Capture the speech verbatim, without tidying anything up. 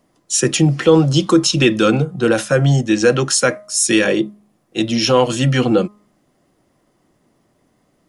C'est une plante dicotylédone de la famille des Adoxaceae et du genre Viburnum.